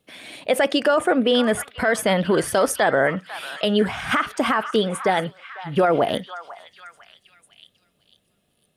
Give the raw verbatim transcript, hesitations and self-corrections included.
It's like you go from being this person who is so stubborn and you have to have things done your way.